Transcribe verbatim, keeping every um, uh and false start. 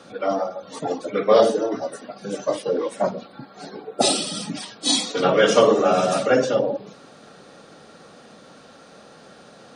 era hacerle palacio hacia el paso de Lozano. ¿Se la ve solo la brecha o...?